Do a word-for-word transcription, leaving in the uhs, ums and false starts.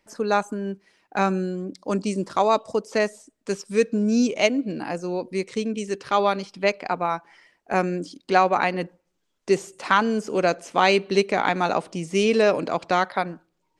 zu lassen. Ähm, und diesen Trauerprozess, das wird nie enden. Also wir kriegen diese Trauer nicht weg, aber ähm, ich glaube, eine Distanz oder zwei Blicke einmal auf die Seele, und auch da kann